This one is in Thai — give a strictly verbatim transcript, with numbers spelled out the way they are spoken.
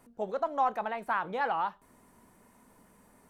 ผมก็ต้องนอนกับแมลงสาบเงี้ยเหรอ